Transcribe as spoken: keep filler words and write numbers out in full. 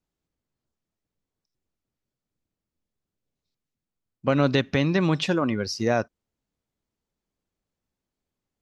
Bueno, depende mucho de la universidad.